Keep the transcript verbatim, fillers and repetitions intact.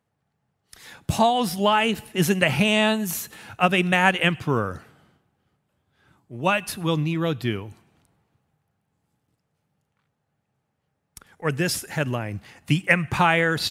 Paul's life is in the hands of a mad emperor. What will Nero do? Or this headline, the empire